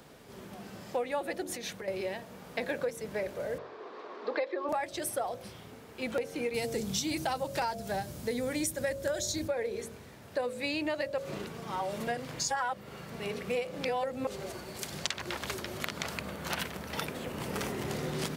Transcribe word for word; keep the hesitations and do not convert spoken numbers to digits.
Por jo vetëm si shprehje, e kërkoj si vepër, duke filluar që sot i bëj thirrje të gjithë avokatëve dhe juristëve të Shqipërisë të vinë dhe të aumen çap dhe një orë